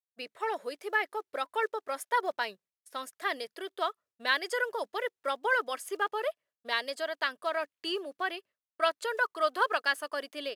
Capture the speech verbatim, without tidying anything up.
ବିଫଳ ହୋଇଥିବା ଏକ ପ୍ରକଳ୍ପ ପ୍ରସ୍ତାବ ପାଇଁ ସଂସ୍ଥା ନେତୃତ୍ୱ ମ୍ୟାନେଜରଙ୍କ ଉପରେ ପ୍ରବଳ ବର୍ଷିବା ପରେ ମ୍ୟାନେଜର ତାଙ୍କର ଟିମ୍ ଉପରେ ପ୍ରଚଣ୍ଡ କ୍ରୋଧ ପ୍ରକାଶ କରିଥିଲେ।